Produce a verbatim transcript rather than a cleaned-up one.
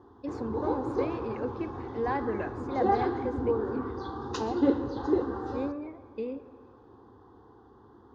Ils sont prononcés et occupent là de leurs syllabaires respectifs, entre, signe et